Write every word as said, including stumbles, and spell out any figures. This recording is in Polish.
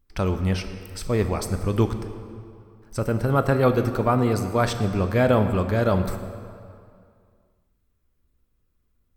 czy również swoje własne produkty. Zatem ten materiał dedykowany jest właśnie blogerom, vlogerom,